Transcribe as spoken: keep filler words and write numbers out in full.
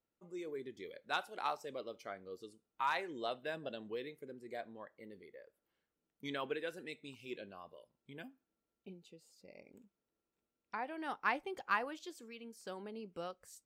probably a way to do it. That's what I'll say about love triangles is I love them, but I'm waiting for them to get more innovative. You know, but it doesn't make me hate a novel, you know? Interesting. I don't know. I think I was just reading so many books